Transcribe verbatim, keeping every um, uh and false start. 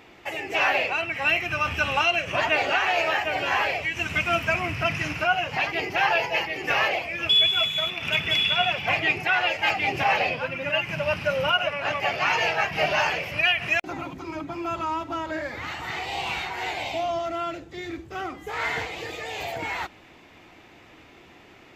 కార్మికుల ఐక్యత వర్ధిల్లాలి. డీజిల్ పెట్రోల్ ధరలను తగ్గించాలి. డీజిల్ పెట్రోల్ ధరలను తగ్గించాలి. కార్మికుల ఐక్యత వర్ధిల్లాలి. ప్రభుత్వ నిర్బంధాలు ఆపాలి. పోరాడి తీరుతాం.